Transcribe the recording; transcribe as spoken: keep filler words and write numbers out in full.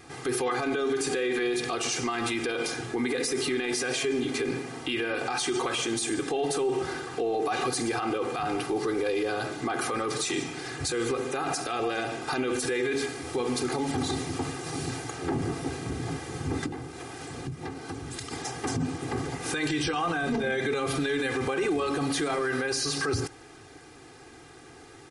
Before I hand over to David, I'll just remind you that when we get to the Q and A session, you can either ask your questions through the portal or by putting your hand up, and we'll bring a uh, microphone over to you. So with that, I'll uh, hand over to David. Welcome to the conference. Thank you, John, and uh, good afternoon, everybody. Welcome to our investors presentation.